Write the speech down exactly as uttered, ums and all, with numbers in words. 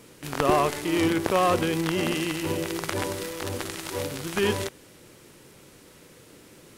Za kilka dni zbyt